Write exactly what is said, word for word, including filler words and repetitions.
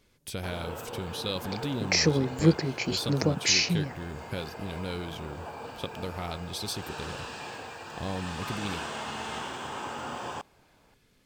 to have to himself, and the D M Джой, выключись, ну вообще. Has, you know, knows or something they're hiding, just a secret they have. Um, it could be anything.